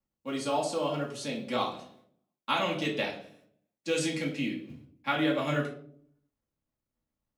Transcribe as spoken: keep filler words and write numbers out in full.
but he's also one hundred percent God. I don't get that. Doesn't compute. How do you have one hundred percent